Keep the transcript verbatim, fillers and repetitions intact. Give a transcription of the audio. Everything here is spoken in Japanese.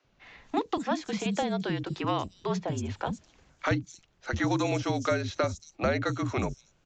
もっと詳しく知りたいなというときはどうしたらいいですか？はい、先ほども紹介した内閣府の